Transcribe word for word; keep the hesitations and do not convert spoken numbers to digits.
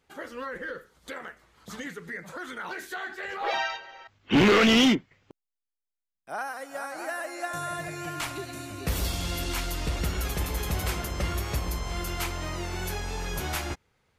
Prison right here. Damn it. She needs to be in prison now. This shirt's evil. NANI? Ay, ay, ay, ay.